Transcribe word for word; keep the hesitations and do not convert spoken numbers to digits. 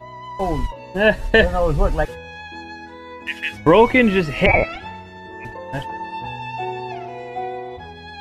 Oh, doesn't always work like. If it's broken, just hit.